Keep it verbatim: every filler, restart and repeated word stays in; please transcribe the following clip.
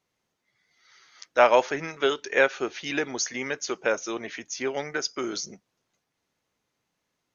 Daraufhin wird er für viele Muslime zur Personifizierung des Bösen.